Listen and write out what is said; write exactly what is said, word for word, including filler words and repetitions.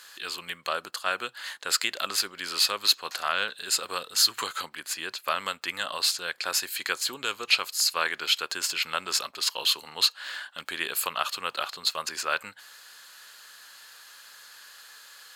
eher so nebenbei betreibe. Das geht alles über dieses Serviceportal, ist aber super kompliziert, weil man Dinge aus der Klassifikation der Wirtschaftszweige des Statistischen Landesamtes raussuchen muss. Ein P D F von achthundertachtundzwanzig Seiten.